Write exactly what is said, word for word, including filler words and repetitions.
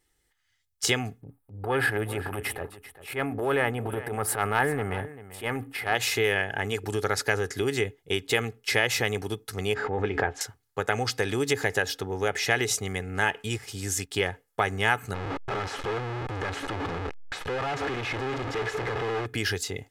тем больше люди их будут читать. Чем более они будут эмоциональными, тем чаще о них будут рассказывать люди, и тем чаще они будут в них вовлекаться. Потому что люди хотят, чтобы вы общались с ними на их языке, понятном, простом, доступном. Сто раз перечитывайте тексты, которые вы пишете.